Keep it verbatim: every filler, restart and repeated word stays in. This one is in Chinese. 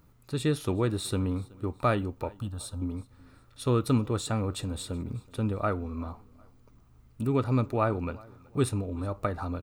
这些所谓的神明，有拜有保庇的神明，收了这么多香油钱的神明，真的有爱我们吗？如果他们不爱我们，为什么我们要拜他们？